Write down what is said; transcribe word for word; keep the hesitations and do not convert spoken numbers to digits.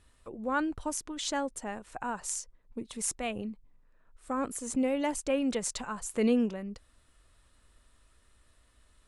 But one possible shelter for us, which was Spain, France is no less dangerous to us than England.